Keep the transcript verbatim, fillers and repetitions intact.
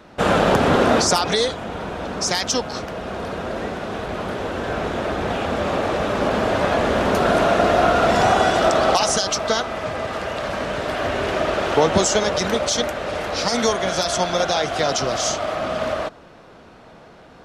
Sabri, Selçuk. Pas Selçuk'tan. Gol pozisyonuna girmek için hangi organizasyonlara daha ihtiyacı var?